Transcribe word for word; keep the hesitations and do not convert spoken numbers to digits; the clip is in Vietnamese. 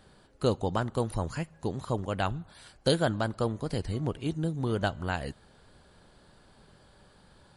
Cửa của ban công phòng khách cũng không có đóng. Tới gần ban công có thể thấy một ít nước mưa đọng lại.